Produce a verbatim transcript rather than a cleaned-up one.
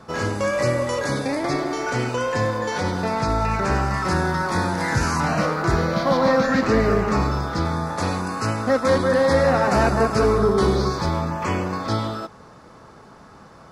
Oh, every day, every day I have the blues.